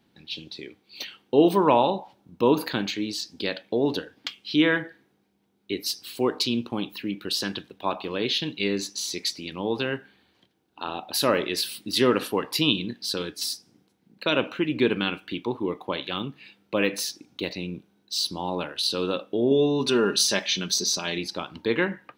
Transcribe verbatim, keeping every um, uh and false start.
mentioned too. Overall, both countries get older. Here, it's fourteen point three percent of the population is sixty and older. Uh, sorry, is zero to fourteen, so it's got a pretty good amount of people who are quite young, but it's getting smaller. So the older section of society's gotten bigger,